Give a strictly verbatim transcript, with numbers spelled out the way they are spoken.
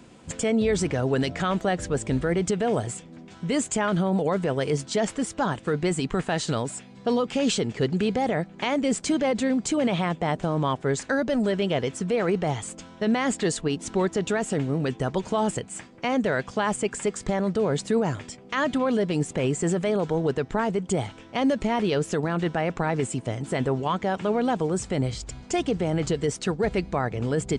Ten years ago, when the complex was converted to villas, this townhome or villa is just the spot for busy professionals. The location couldn't be better, and this two-bedroom, two-and-a-half-bath home offers urban living at its very best. The master suite sports a dressing room with double closets, and there are classic six-panel doors throughout. Outdoor living space is available with a private deck, and the patio surrounded by a privacy fence, and the walkout lower level is finished. Take advantage of this terrific bargain listed